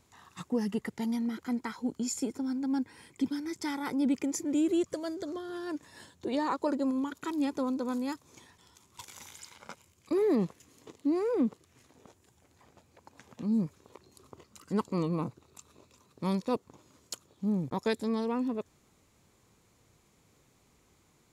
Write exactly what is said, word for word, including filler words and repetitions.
Aku lagi kepengen makan tahu isi teman-teman. Gimana caranya bikin sendiri teman-teman? Tuh ya, aku lagi mau makan ya teman-teman ya. Hmm, hmm, hmm, enak teman-teman, mantap. Hmm. Oke teman-teman, sampai